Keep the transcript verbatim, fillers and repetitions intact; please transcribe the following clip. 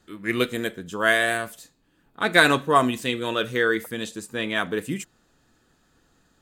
we're looking at the draft. I got no problem you think we're going to let Harry finish this thing out. But if you